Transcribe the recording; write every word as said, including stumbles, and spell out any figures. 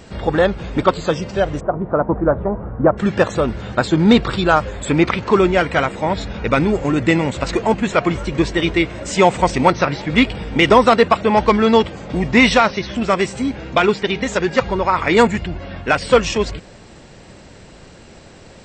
problème, mais quand il s'agit de faire des services à la population, il n'y a plus personne. Ben, ce mépris-là, ce mépris colonial qu'a la France, eh ben nous, on le dénonce. Parce qu'en plus, la politique d'austérité, si en France, c'est moins de services publics, mais dans un département comme le nôtre, où déjà c'est sous-investi, ben, l'austérité, ça veut dire qu'on n'aura rien du tout. La seule chose qui...